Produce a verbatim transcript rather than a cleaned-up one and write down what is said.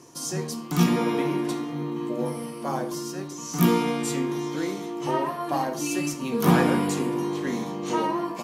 six, beat, four, five, six, two, three, four, five, six, E minor, two, three, four.